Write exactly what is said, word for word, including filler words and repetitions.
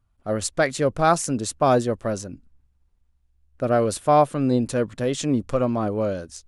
I respect your past and despise your present. That I was far from the interpretation you put on my words.